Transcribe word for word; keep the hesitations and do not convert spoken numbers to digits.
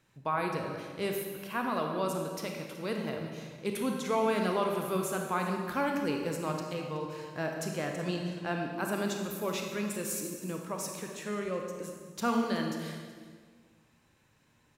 Biden, if Kamala was on the ticket with him, it would draw in a lot of the votes that Biden currently is not able uh, to get. I mean, um, as I mentioned before, she brings this, you know, prosecutorial tone and